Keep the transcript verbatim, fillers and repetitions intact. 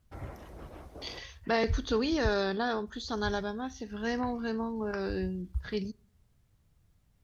Bah écoute, oui, euh, là en plus en Alabama, c'est vraiment vraiment euh, très libre.